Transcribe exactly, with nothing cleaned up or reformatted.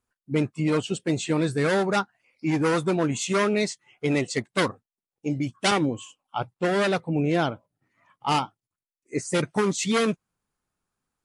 veintidós suspensiones de obra y dos demoliciones en el sector. Invitamos a toda la comunidad a ser consciente